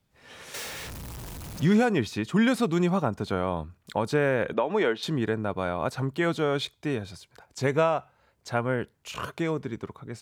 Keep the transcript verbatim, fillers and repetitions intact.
유현일 씨, 졸려서 눈이 확 안 떠져요. 어제 너무 열심히 일했나 봐요. 아, 잠 깨워줘요 식디 하셨습니다. 제가 잠을 쫙 깨워드리도록 하겠습니다.